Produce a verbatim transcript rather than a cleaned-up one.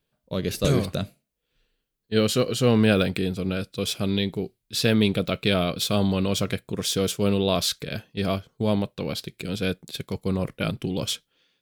oikeastaan Joo. yhtään. Joo, se, se on mielenkiintoinen, että olisihan niinku se, minkä takia Sammon osakekurssi olisi voinut laskea ihan huomattavastikin, on se, että se koko Nordean tulos